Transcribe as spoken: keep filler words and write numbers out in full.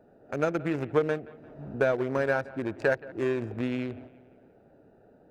Another piece of equipment that we might ask you to check is the